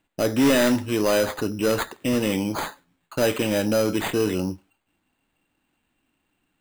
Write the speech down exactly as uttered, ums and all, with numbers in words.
Again, he lasted just innings, taking a no decision.